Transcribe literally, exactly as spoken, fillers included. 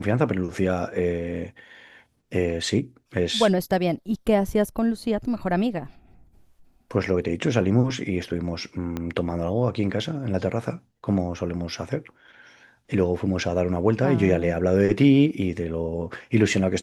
confianza, pero Lucía, eh, eh, sí, es Bueno, está bien. ¿Y qué hacías con Lucía, tu mejor amiga? pues lo que te he dicho, salimos y estuvimos mm, tomando algo aquí en casa, en la terraza, como solemos hacer. Y luego fuimos a dar una vuelta y yo ya le he Ah, hablado de ti y de lo ilusionado que